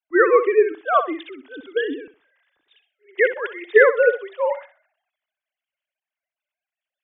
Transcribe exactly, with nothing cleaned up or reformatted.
We're located in southeastern Pennsylvania. We get more details as we talk.